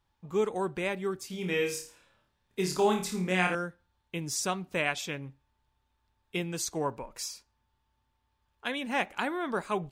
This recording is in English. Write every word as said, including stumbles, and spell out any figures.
good or bad your team is, is going to matter in some fashion in the scorebooks. I mean, heck, I remember how